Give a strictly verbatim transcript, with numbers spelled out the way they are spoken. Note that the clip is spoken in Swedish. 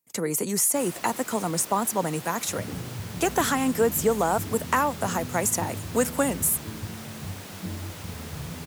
that use safe, ethical, and responsible manufacturing. Get the high-end goods you'll love without the high price tag with Quince.